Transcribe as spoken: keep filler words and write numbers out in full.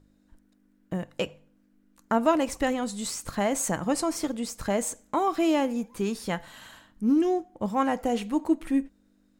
euh, avoir l'expérience du stress, ressentir du stress, en réalité, nous rend la tâche beaucoup plus